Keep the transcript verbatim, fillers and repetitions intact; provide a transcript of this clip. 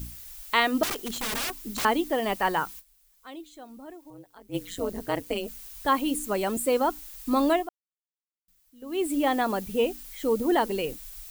Amber इशारा जारी करण्यात आला आणि शंभरहून अधिक शोधकर्ते, काही स्वयंसेवक मंगळवार लुइझियानामध्ये शोधू लागले.